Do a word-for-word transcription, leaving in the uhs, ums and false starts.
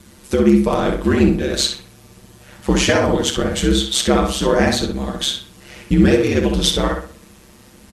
thirty-five. Green disc. For shallower scratches, scuffs, or acid marks, you may be able to start